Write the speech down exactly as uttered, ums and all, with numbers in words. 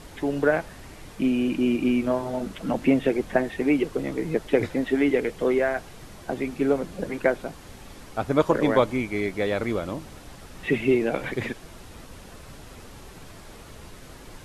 chumbra y, y, y no, no piensa que está en Sevilla, coño, que dice, hostia, que estoy en Sevilla, que estoy a, a cien kilómetros de mi casa. Hace mejor Pero tiempo bueno. aquí que, que allá arriba, ¿no? Sí, sí, la verdad que